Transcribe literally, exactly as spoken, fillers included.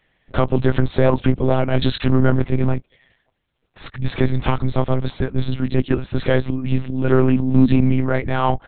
a couple different salespeople out, and I just can remember thinking, like, this guy's gonna talk himself out of a sit. This is ridiculous. This guy's he's literally losing me right now.